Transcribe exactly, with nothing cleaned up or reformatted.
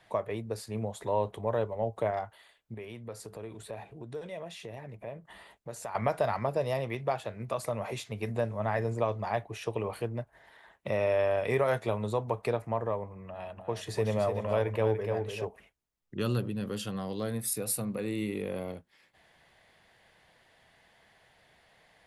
موقع بعيد بس ليه مواصلات، ومرة يبقى موقع بعيد بس طريقه سهل، والدنيا ماشية يعني، فاهم؟ بس عامة عامة يعني بعيد بقى عشان انت اصلا وحشني جدا، وانا عايز انزل اقعد معاك والشغل واخدنا. آه ايه رأيك لو نظبط كده في مرة ونخش نخش سينما سينما ونغير جو ونغير بعيد عن الجو بعيد عن الشغل؟ الشغل. يلا بينا يا باشا، انا والله نفسي اصلا بقالي